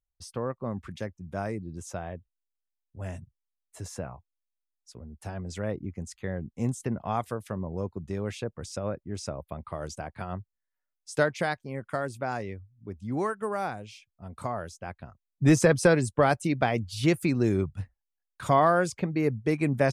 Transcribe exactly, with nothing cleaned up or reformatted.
historical and projected value to decide when to sell. So when the time is right, you can secure an instant offer from a local dealership or sell it yourself on cars dot com. Start tracking your car's value with your garage on cars dot com. This episode is brought to you by Jiffy Lube. Cars can be a big investment